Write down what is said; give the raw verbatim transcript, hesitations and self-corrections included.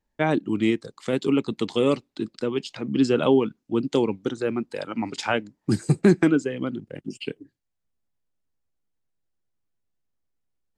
فعل ونيتك، فهي تقول لك انت اتغيرت، انت ما بقتش تحبني زي الاول، وانت وربنا زي ما انت، يعني أنا ما عملتش حاجه. انا زي ما انا، فاهم ازاي؟